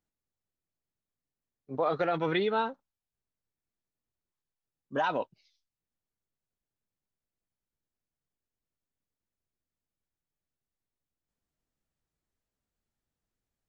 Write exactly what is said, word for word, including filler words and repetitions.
Un po', ancora un po' prima? Bravo.